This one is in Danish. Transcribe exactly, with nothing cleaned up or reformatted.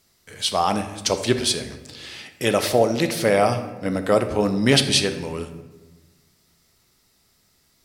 svarende top fire placeringer, eller får lidt færre, men man gør det på en mere speciel måde.